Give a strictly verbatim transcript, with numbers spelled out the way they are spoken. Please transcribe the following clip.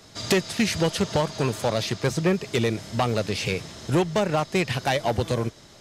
তেত্রিশ বছর পর কোন ফরাসি প্রেসিডেন্ট এলেন বাংলাদেশে। রোববার রাতে ঢাকায় অবতরণ